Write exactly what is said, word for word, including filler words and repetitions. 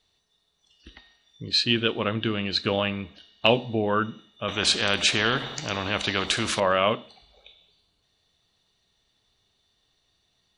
You see that what I'm doing is going outboard of this edge here. I don't have to go too far out.